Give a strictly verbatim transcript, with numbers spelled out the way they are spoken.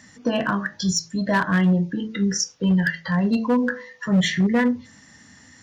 Auch dies wieder eine Bildungsbenachteiligung von Schülern.